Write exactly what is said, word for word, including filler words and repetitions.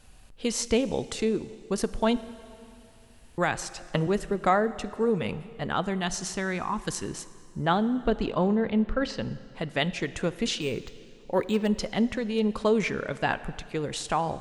His stable, too, was appointed rest, and with regard to grooming and other necessary offices, none but the owner in person had ventured to officiate, or even to enter the enclosure of that particular stall.